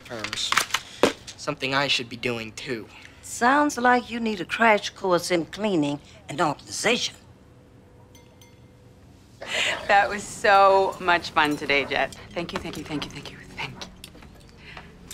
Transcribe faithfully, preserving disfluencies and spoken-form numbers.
terms. Something I should be doing, too. Sounds like you need a crash course in cleaning and organization. That was so much fun today, Jet. Thank you, thank you, thank you, thank you, thank you.